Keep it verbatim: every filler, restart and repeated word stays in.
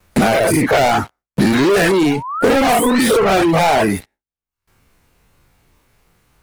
Na katika Biblia hii kuna mafundisho mbalimbali